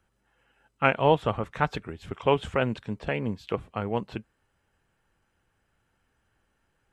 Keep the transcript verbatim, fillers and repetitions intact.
I also have categories for close friends containing stuff I want to